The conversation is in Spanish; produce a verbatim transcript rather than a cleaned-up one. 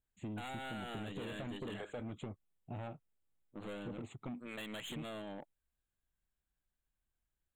Sí, ah, sí, como que no te ya, dejan ya, progresar ya. mucho. Ajá. O sea, como... me imagino